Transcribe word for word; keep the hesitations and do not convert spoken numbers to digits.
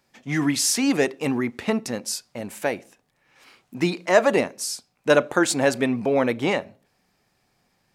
You receive it in repentance and faith. The evidence that a person has been born again